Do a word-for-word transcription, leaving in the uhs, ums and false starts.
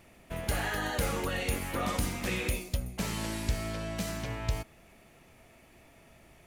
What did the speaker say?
That away from me.